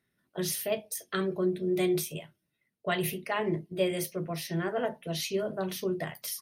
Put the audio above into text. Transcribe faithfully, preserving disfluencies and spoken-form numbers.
els fets amb contundència, qualificant de desproporcionada l'actuació dels soldats.